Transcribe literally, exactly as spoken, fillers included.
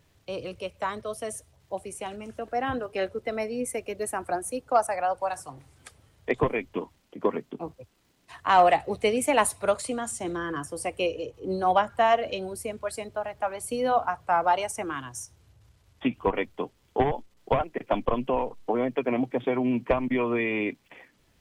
eh, el que está entonces oficialmente operando, que es el que usted me dice que es de San Francisco a Sagrado Corazón. Es correcto, es correcto. Okay. Ahora, usted dice las próximas semanas, o sea que no va a estar en un cien por ciento restablecido hasta varias semanas. Sí, correcto. O, o antes, tan pronto, obviamente tenemos que hacer un cambio de,